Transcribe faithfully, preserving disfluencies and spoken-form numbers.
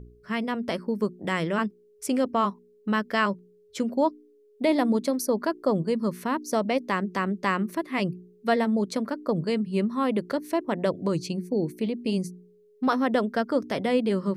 hai năm tại khu vực Đài Loan, Singapore, Macau, Trung Quốc. Đây là một trong số các cổng game hợp pháp do Bet tám tám tám phát hành và là một trong các cổng game hiếm hoi được cấp phép hoạt động bởi chính phủ Philippines. Mọi hoạt động cá cược tại đây đều hợp